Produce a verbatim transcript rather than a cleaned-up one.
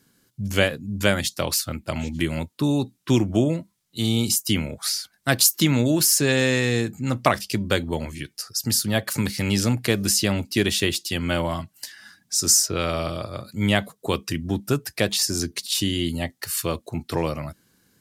две, две неща, освен там мобилното. Turbo и Stimulus. Значи Stimulus е на практика Backbone View. В смисъл някакъв механизъм, където да си анотираш Ейч Ти Ем Ел-а с а, няколко атрибута, така че се закачи някакъв контролер на